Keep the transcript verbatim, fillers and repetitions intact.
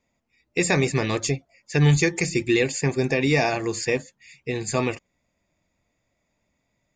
Esa misma noche, se anunció que Ziggler se enfrentaría a Rusev en SummerSlam.